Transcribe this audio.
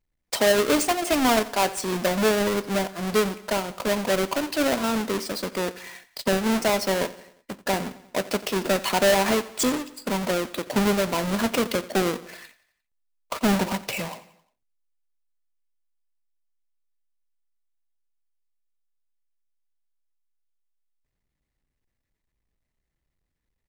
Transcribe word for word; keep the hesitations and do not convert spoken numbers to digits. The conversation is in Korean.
저의 일상생활까지 넘으면 안 되니까 그런 거를 컨트롤하는 데 있어서도 저 혼자서 약간 어떻게 이걸 다뤄야 할지 그런 걸 또 고민을 많이 하게 되고 그런 것 같아요.